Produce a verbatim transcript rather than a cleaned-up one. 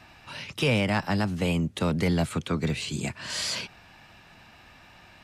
che era all'avvento della fotografia.